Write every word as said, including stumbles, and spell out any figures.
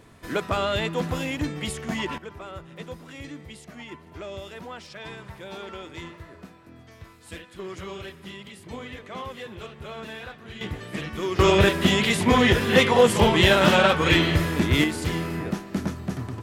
Le pain est au prix du biscuit, le pain est au prix du biscuit, l'or est moins cher que le riz. C'est toujours les petits qui se mouillent quand viennent l'automne et la pluie. C'est toujours les petits qui se mouillent, les gros sont bien à l'abri. Ici